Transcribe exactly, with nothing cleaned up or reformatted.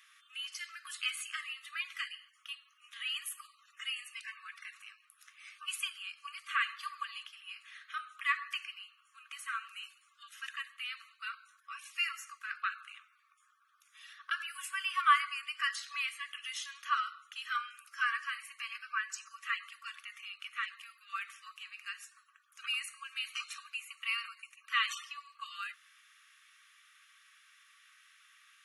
Nature में कुछ ऐसी अरेंजमेंट करी कि रेन्स को ग्रेन्स में कन्वर्ट कर दिया। इसीलिए उन्हें थैंक यू बोलने के लिए हम प्रैक्टिकली उनके सामने ऑफर करते हैं भोगा और फिर उसको पाते हैं। अब यूजुअली हमारे वैदिक कल्चर में ऐसा ट्रेडिशन था कि हम खाना खाने से पहले भगवान जी को थैंक यू करते थे कि thank you God for giving us food. तो मेरे स्कूल में एक छोटी सी प्रेयर होती थी, थैंक यू गॉड